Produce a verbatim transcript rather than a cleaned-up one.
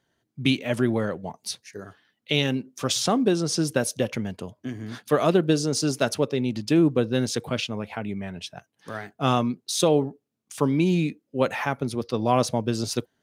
be everywhere at once. Sure. And for some businesses, that's detrimental. Mm-hmm. For other businesses, that's what they need to do. But then it's a question of like, how do you manage that? Right. Um, so for me, what happens with a lot of small business, the